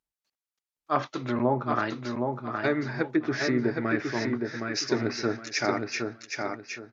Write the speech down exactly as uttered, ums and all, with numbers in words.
After the long night, the long night, I'm happy to see that my phone still has a charge. charge.